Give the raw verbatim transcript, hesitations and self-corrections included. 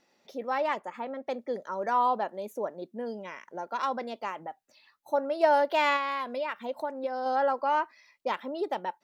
คิดว่าอยากจะให้มันเป็นกึ่ง outdoor แบบในสวนนิดหนึ่งอะแล้วก็เอาบรรยากาศแบบคนไม่เยอะแกไม่อยากให้คนเยอะแล้วก็อยากให้มีแต่แบบ